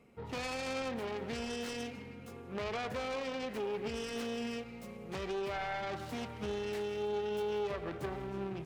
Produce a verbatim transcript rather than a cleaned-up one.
चैन भी मेरा दर्द भी मेरी आशिकी अब तुम